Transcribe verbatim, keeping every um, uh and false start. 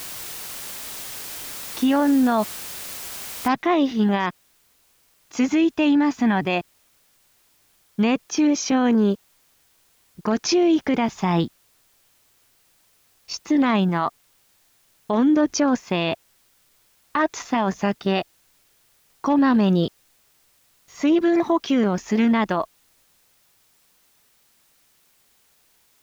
気温の高い日が続いていますので、熱中症にご注意ください。室内の温度調整、暑さを避け、こまめに水分補給をするなど、